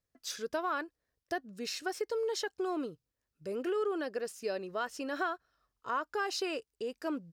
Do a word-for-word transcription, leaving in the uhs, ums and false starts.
श्रुतवान् तत् विश्वसितुं न शक्नोमि! बेङ्गलूरुनगरस्य निवासिनः आकाशे एकं